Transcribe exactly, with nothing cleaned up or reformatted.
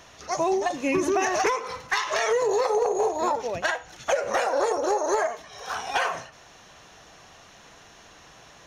Oh, he's back. Oh boy.